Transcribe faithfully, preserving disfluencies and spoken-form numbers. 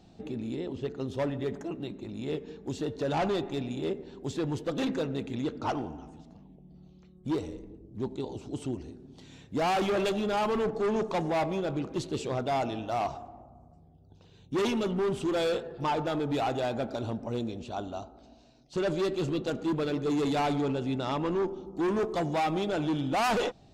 के लिए, उसे कंसोलिडेट करने के लिए, उसे चलाने के लिए, उसे मुस्तकिल करने के लिए कानून नाफिज करो। यह है जो कि उसूल है। या अय्युहल्लज़ीना आमनू कूनू क़व्वामीन बिल-क़िस्त शुहदा लिल्लाह, यही मजमून सूरह माइदा में भी आ जाएगा, कल हम पढ़ेंगे इंशाअल्लाह। सिर्फ यह कि इसमें तरतीब बदल गई है, या अय्युहल्लज़ीना आमनू कूनू क़व्वामीन लिल्लाह।